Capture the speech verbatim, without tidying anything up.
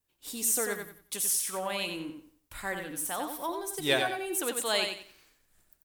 he's sort of destroying part of himself almost, if yeah. you know what I mean? So it's like,